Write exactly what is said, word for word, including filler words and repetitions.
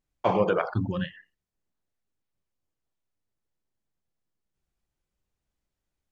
差不多对吧？跟国内。